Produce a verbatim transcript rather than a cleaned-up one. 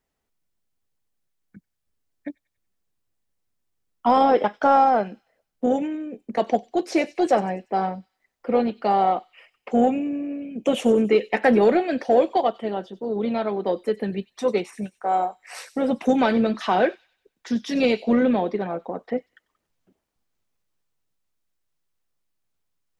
아, 약간 봄, 그러니까 벚꽃이 예쁘잖아, 일단. 그러니까 봄도 좋은데 약간 여름은 더울 것 같아가지고 우리나라보다 어쨌든 위쪽에 있으니까. 그래서 봄 아니면 가을? 둘 중에 고르면 어디가 나을 것 같아?